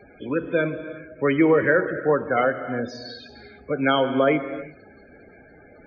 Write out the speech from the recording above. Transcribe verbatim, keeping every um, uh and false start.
with them, for you were heretofore darkness, but now light